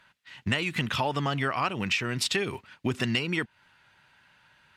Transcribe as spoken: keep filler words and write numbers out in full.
Now you can call them on your auto insurance too with the Name Your